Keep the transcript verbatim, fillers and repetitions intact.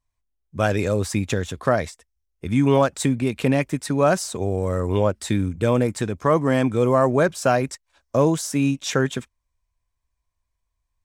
by the O C Church of Christ. If you want to get connected to us or want to donate to the program, go to our website, O C Church of